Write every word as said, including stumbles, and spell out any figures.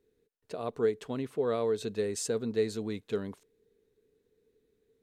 to operate twenty-four hours a day, seven days a week during